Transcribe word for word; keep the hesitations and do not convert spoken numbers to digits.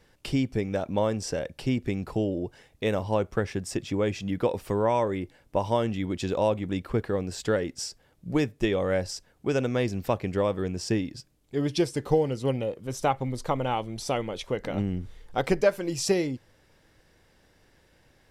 keeping that mindset, keeping cool in a high-pressured situation. You've got a Ferrari behind you, which is arguably quicker on the straights, with D R S, with an amazing fucking driver in the seats. It was just the corners, wasn't it? Verstappen was coming out of them so much quicker. Mm. I could definitely see